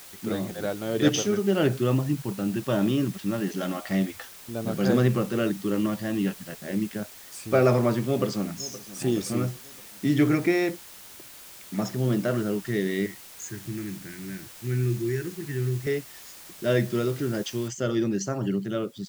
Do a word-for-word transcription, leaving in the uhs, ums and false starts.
lectura en No, general no de debería hecho yo creo que la perderse. lectura más importante para mí en lo personal es la no académica. La no Me parece más académica. importante la lectura no académica que la académica para Sí, la formación como personas, como sí, sí. personas. Y yo creo que más que fomentarlo es algo que debe ser fundamental en, la- como en los gobiernos, porque yo creo que la lectura es lo que nos ha hecho estar hoy donde estamos. Yo creo que la- pues,